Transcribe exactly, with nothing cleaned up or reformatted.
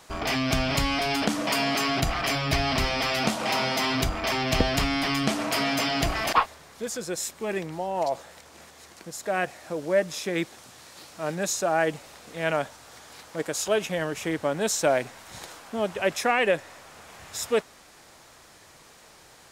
This is a splitting maul. It's got a wedge shape on this side and a like a sledgehammer shape on this side. Well, I try to split